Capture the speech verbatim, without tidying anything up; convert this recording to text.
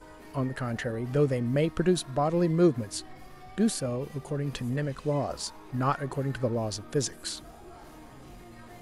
on the contrary, though they may produce bodily movements, do so according to mnemic laws, not according to the laws of physics.